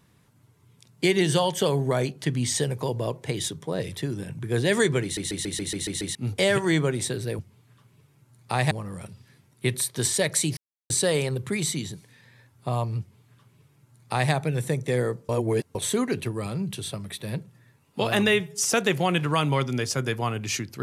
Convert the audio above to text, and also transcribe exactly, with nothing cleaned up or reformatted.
It is also right to be cynical about pace of play, too, then, because everybody says, everybody says they I want to run. It's the sexy thing to say in the preseason. Um, I happen to think they're well suited to run to some extent. Well, um, and they've said they've wanted to run more than they said they've wanted to shoot three.